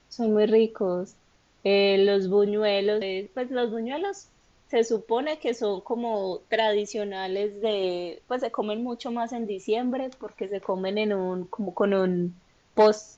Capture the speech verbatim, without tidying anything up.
Son muy ricos. Eh, los buñuelos, eh, pues los buñuelos se supone que son como tradicionales de, pues se comen mucho más en diciembre porque se comen en un, como con un postre